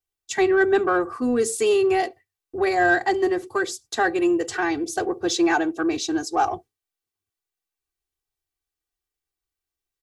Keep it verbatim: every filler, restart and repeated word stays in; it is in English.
trying to remember who is seeing it, where, and then of course, targeting the times that we're pushing out information as well.